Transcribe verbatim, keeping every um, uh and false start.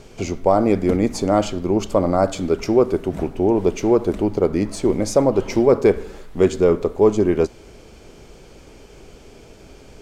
županije dionici našeg društva na način da čuvate tu kulturu, da čuvate tu tradiciju, ne samo da čuvate, već da ju također i razvijate.